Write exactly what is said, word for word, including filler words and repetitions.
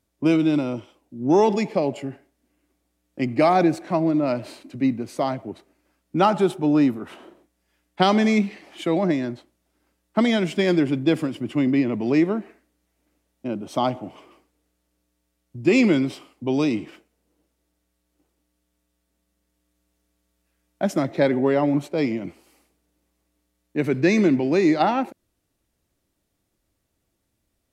living in a worldly culture, and God is calling us to be disciples, not just believers. How many, show of hands, how many understand there's a difference between being a believer and a disciple? Demons believe. That's not a category I want to stay in. If a demon believes, I